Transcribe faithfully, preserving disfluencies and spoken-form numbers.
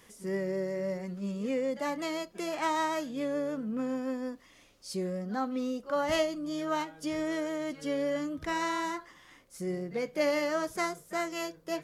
主に委ねて歩む。主の御声には従順か。すべてを捧げて